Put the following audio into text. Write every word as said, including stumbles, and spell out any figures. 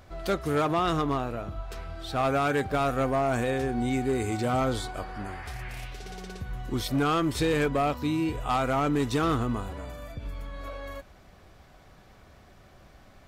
तक रवा हमारा सादार का रवा है मीरे हिजाज अपना, उस नाम से है बाकी आराम जां हमारा।